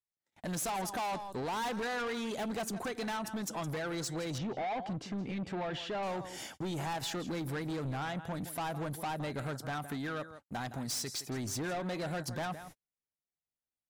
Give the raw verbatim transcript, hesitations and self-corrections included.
And the song was called Library. And we got some quick announcements on various ways you all can tune into our show. We have shortwave radio nine point five one five megahertz bound for Europe, nine point six three zero megahertz bound